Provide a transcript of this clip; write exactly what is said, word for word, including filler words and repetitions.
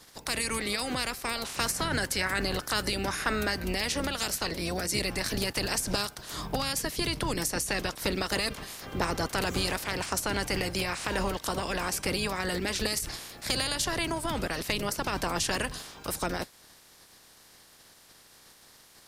يقرر اليوم رفع الحصانة عن القاضي محمد ناجم الغرصلي وزير الداخلية الأسبق وسفير تونس السابق في المغرب بعد طلب رفع الحصانة الذي أحاله القضاء العسكري على المجلس خلال شهر نوفمبر ألفين وسبعة عشر وفق ما